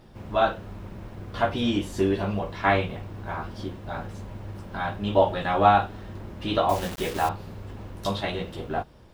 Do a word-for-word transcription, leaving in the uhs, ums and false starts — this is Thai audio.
ว่าถ้าพี่ซื้อทั้งหมดให้เนี่ยอ่าคิดอ่าอ่านี่บอกเลยนะว่าพี่ต้องเอาเงินเก็บแล้วต้องใช้เงินเก็บแล้ว